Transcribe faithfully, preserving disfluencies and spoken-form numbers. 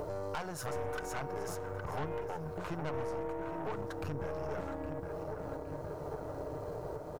Alles, was interessant ist, rund um Kindermusik und Kinderlieder.